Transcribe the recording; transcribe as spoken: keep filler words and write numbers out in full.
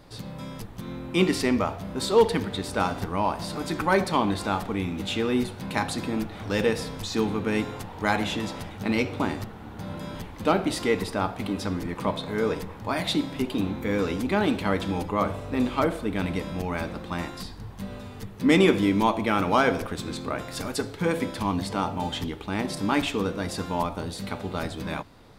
In December, the soil temperatures started to rise, so it's a great time to start putting in your chilies, capsicum, lettuce, silver beet, radishes and eggplant. Don't be scared to start picking some of your crops early. By actually picking early, you're going to encourage more growth, then hopefully going to get more out of the plants. Many of you might be going away over the Christmas break, so it's a perfect time to start mulching your plants to make sure that they survive those couple days without.